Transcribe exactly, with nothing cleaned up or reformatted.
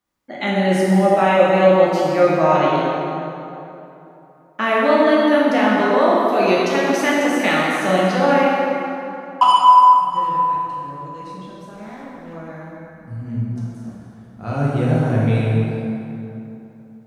and that is more bioavailable to your body. I will link them down below for your ten percent discount, so enjoy! Did it affect your relationships at all, or mm-hmm. not so? Uh, yeah, I mean,